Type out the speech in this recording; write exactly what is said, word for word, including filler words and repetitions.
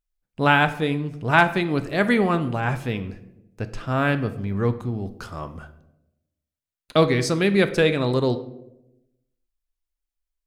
Laughing, laughing with everyone laughing, the time of Miroku will come. Okay, so maybe I've taken a little